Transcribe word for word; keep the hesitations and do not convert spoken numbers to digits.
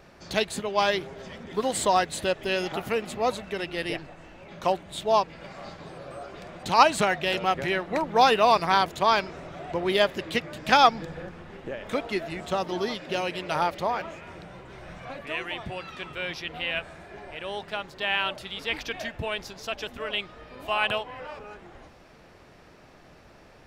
Takes it away. Little sidestep there. The defense wasn't going to get him. Colton Swap ties our game up here. We're right on halftime, but we have the kick to come. Could give Utah the lead going into halftime. Very important conversion here. It all comes down to these extra two points in such a thrilling final.